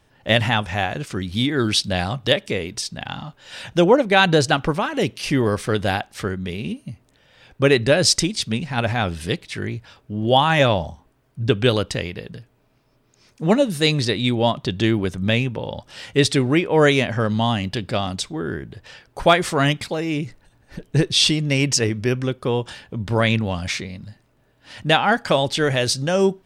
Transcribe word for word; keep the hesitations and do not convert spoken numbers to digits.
and have had for years now, decades now. The Word of God does not provide a cure for that for me, but it does teach me how to have victory while debilitated. One of the things that you want to do with Mabel is to reorient her mind to God's Word. Quite frankly, she needs a biblical brainwashing. Now, our culture has no